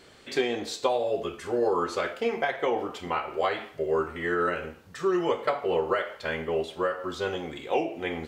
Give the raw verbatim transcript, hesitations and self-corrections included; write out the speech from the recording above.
To install the drawers, I came back over to my whiteboard here and drew a couple of rectangles representing the openings